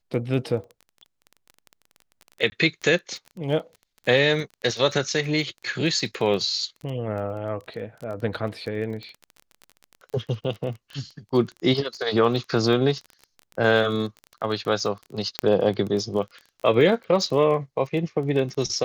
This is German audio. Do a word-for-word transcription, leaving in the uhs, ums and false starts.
Der dritte. Epictet? Ja. Ähm, es war tatsächlich Chrysippos. Ja, okay. Ja, den kannte ich ja eh nicht. Gut, ich natürlich auch nicht persönlich, ähm, aber ich weiß auch nicht, wer er gewesen war. Aber ja, krass, war auf jeden Fall wieder interessant.